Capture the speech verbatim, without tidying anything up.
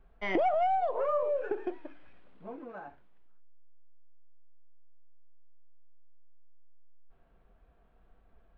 É. Vamos lá.